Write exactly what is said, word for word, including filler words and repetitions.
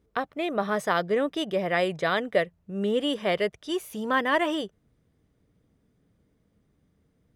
अपने महासागरों की गहराई जानकर मेरी हैरत की सीमा न रही।